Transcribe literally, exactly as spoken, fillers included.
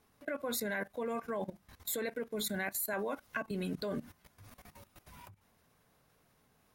proporcionar color rojo, suele proporcionar sabor a pimentón.